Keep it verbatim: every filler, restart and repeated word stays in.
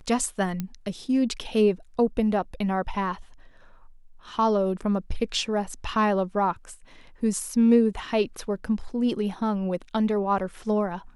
Just then, a huge cave opened up in our path, hollowed from a picturesque pile of rocks whose smooth heights were completely hung with underwater flora.